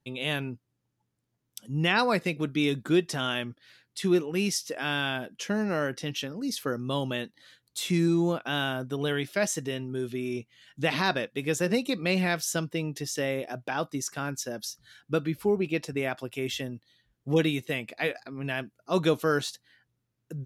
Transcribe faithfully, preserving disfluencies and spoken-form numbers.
And now I think would be a good time to at least uh, turn our attention, at least for a moment, to uh, the Larry Fessenden movie, The Habit, because I think it may have something to say about these concepts. But before we get to the application, what do you think? I, I mean, I, I'll go first.